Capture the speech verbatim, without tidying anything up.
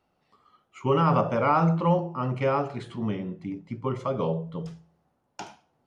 Suonava peraltro anche altri strumenti, tipo il fagotto.